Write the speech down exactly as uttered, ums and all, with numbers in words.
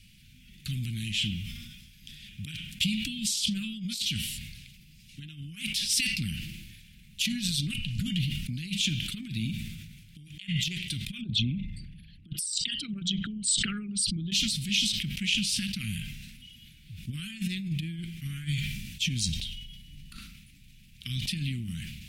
combination. But people smell mischief. When a white settler chooses not good-natured comedy or abject apology, but scatological, scurrilous, malicious, vicious, capricious satire, why then do I choose it? I'll tell you why.